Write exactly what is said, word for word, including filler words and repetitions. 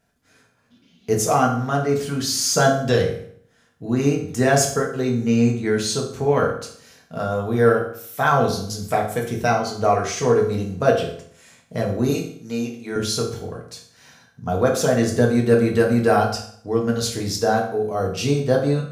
It's on Monday through Sunday. We desperately need your support. Uh, we are thousands, in fact, fifty thousand dollars short of meeting budget, and we need your support. My website is w w w dot world ministries dot org, w